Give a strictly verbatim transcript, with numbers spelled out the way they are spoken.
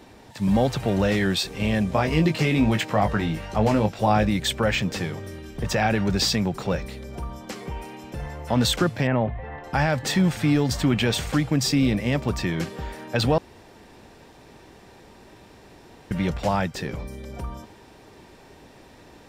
to multiple layers, and by indicating which property I want to apply the expression to, it's added with a single click. On the script panel, I have two fields to adjust frequency and amplitude, as well as to be applied to.